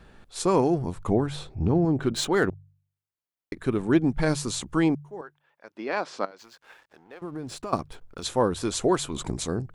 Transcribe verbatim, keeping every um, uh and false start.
So, of course, no one could swear to it. It could have ridden past the Supreme Court at the ass sizes and never been stopped, as far as this horse was concerned.